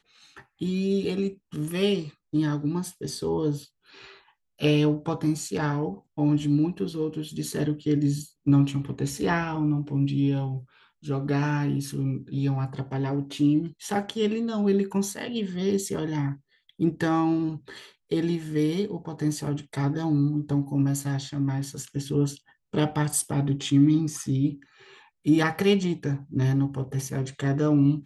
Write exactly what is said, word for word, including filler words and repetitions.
E ele vê em algumas pessoas é, o potencial, onde muitos outros disseram que eles não tinham potencial, não podiam jogar, isso iam atrapalhar o time. Só que ele não, ele consegue ver esse olhar. Então, ele vê o potencial de cada um, então começa a chamar essas pessoas para participar do time em si e acredita, né, no potencial de cada um